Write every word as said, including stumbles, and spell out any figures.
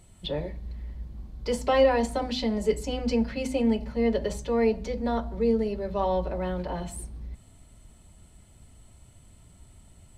Despite our assumptions, it seemed increasingly clear that the story did not really revolve around us.